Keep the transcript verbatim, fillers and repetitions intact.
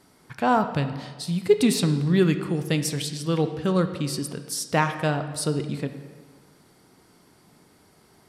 back up. And so you could do some really cool things. There's these little pillar pieces that stack up so that you could